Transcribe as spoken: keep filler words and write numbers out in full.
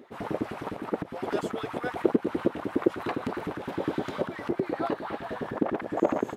Hold this really quick.